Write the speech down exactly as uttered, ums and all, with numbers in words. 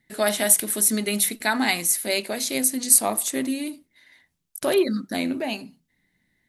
que eu achasse que eu fosse me identificar mais. Foi aí que eu achei essa de software e tô indo, tá indo bem.